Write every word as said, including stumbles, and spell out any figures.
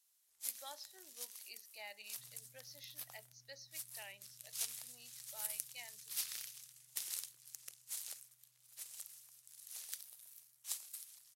The Gospel book is carried in procession at specific times, accompanied by candles.